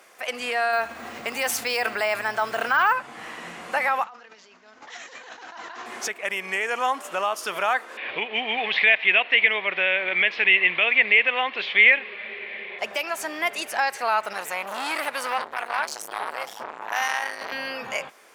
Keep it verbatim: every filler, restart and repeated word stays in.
In die, uh, in die sfeer blijven. En dan daarna dan gaan we andere muziek doen. Zeg, en in Nederland, de laatste vraag. Hoe, hoe, hoe omschrijf je dat tegenover de mensen in, in België, Nederland, de sfeer? Ik denk dat ze net iets uitgelatener zijn. Hier hebben ze wel een paar glaasjes nodig. En